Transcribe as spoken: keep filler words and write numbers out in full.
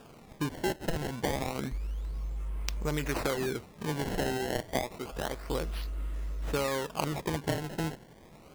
before coming by, let me just show you. Let me just show you how fast this guy flips. So I'm just going to